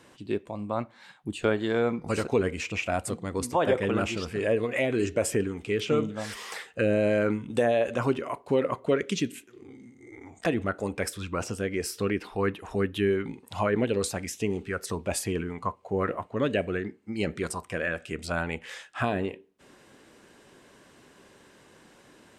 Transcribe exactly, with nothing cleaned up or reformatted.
időpontban. Úgyhogy... Vagy a kollégista srácok megosztották egymással. Erről is beszélünk később. De, de hogy akkor, akkor kicsit tegyük meg kontextusba ezt az egész sztorit, hogy, hogy ha egy magyarországi streaming piacról beszélünk, akkor, akkor nagyjából egy milyen piacot kell elképzelni. Hány